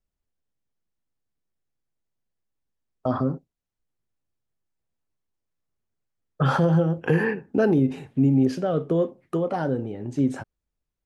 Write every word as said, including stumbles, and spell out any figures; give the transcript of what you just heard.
啊哈。那你你你是到多多大的年纪才？